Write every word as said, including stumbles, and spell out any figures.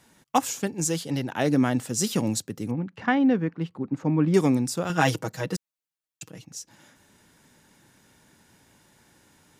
Oft finden sich in den allgemeinen Versicherungsbedingungen keine wirklich guten Formulierungen zur Erreichbarkeit des Sprechens.